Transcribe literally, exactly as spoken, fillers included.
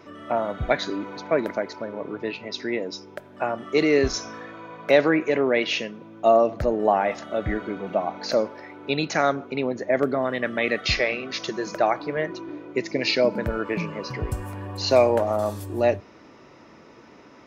Um, actually, it's probably good if I explain what revision history is. Um, it is every iteration of the life of your Google Doc. So anytime anyone's ever gone in and made a change to this document, it's going to show up in the revision history. So um, let